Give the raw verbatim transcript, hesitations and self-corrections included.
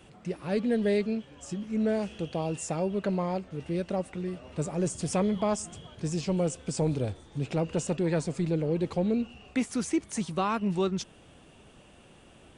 Die eigenen Wegen sind immer total sauber gemalt, wird Wert drauf gelegt, dass alles zusammenpasst. Das ist schon mal das Besondere. Und ich glaube, dass dadurch auch so viele Leute kommen. Bis zu siebzig Wagen wurden